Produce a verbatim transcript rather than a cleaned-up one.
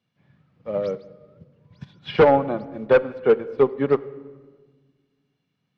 uh, shown and, and demonstrated so beautifully.